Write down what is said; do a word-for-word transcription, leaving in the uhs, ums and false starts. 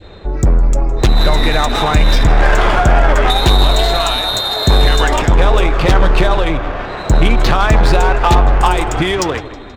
Don't get outflanked. Left side. Cameron Kelly. Cameron Kelly. He times that up ideally.